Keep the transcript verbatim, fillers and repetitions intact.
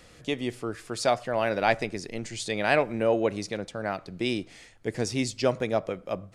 give you for, for South Carolina that I think is interesting, and I don't know what he's going to turn out to be because he's jumping up a, a